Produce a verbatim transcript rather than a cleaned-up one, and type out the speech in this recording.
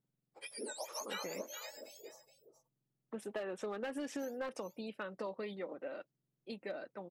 OK， 不是带着出门，但是是那种地方都会有的一个东